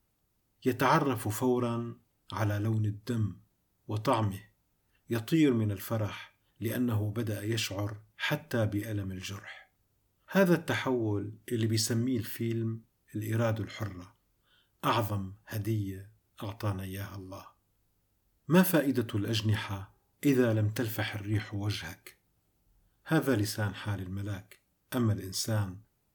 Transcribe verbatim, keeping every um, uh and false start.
يتعرف فوراً على لون الدم وطعمه، يطير من الفرح لأنه بدأ يشعر حتى بألم الجرح. هذا التحول اللي بيسميه الفيلم الإرادة الحرة أعظم هدية أعطانا إياها الله. ما فائدة الأجنحة إذا لم تلفح الريح وجهك؟ هذا لسان حال الملاك، أما الإنسان